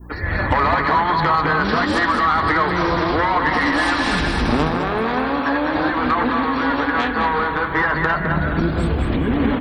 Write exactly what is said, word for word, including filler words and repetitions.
Well, like Coleman's gone there. The taxi, we're going to have to go walking again. And there was no problem there, but there was no P S F.